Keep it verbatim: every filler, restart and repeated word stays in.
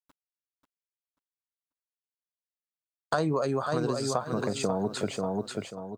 ايوه ايوه احمد رزق صح ما كانش موجود في الفيلم.